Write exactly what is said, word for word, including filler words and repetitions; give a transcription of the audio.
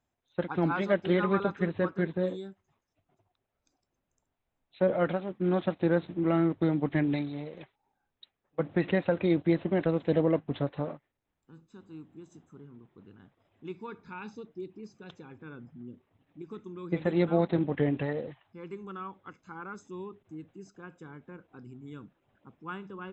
Sir company का trade भी तो फिर से फिर से सर अठारह सौ नौ सर तेरह सौ वाला कोई इम्पोर्टेंट नहीं है, बट पिछले साल के यूपीएससी में अठारह सौ तेरह वाला पूछा था। अच्छा तो यूपीएससी थोड़े हम लोग को देना है। लिखो अठारह सौ तैंतीस का चार्टर अधिनियम, लिखो तुम लोग सर, ये बहुत इम्पोर्टेंट है। हेडिंग बनाओ अठारह सौ तैंतीस का चार्टर अधिनियम। अब पॉइंट वाइज